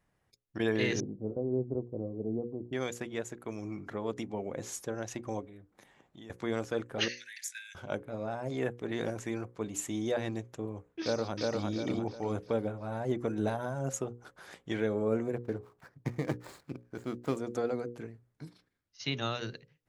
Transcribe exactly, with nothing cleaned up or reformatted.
Mira, Es, yo la vi dentro, pero, pero yo, yo pensé que iba a ser como un robot tipo western, así como que. Y después iban a usar el caballo para irse a caballo, después iban a seguir unos policías en estos carros antiguos, o después a caballo con lazos y revólveres, pero. Eso, entonces todo lo contrario. sí, ¿no?